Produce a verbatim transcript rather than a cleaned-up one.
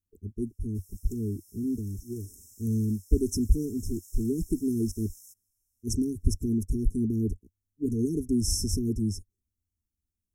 a big part to play in that. Yeah. Um, but it's important to, to recognise that, as Mark was kind of talking about, with a lot of these societies,